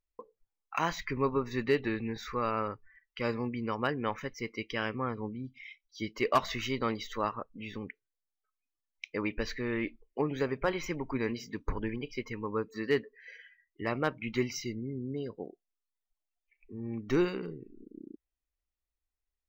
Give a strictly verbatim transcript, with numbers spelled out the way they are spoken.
à ce que Mob of the Dead ne soit qu'un zombie normal, mais en fait c'était carrément un zombie qui était hors sujet dans l'histoire du zombie. Et oui, parce que on nous avait pas laissé beaucoup d'indices de, pour deviner que c'était Mob of the Dead. La map du D L C numéro deux